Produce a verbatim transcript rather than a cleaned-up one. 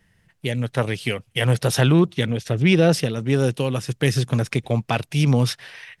y a nuestra región, y a nuestra salud, y a nuestras vidas, y a las vidas de todas las especies con las que compartimos